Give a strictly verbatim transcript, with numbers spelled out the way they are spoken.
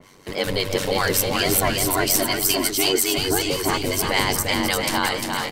Imminent divorce. The inside source said it seems Jay-Z could be packing his bags in no time.